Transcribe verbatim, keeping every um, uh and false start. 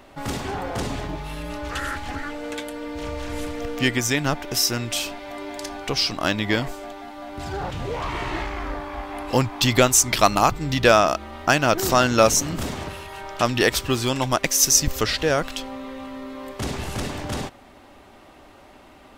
Wie ihr gesehen habt, es sind doch schon einige. Und die ganzen Granaten, die der eine hat fallen lassen, haben die Explosion nochmal exzessiv verstärkt.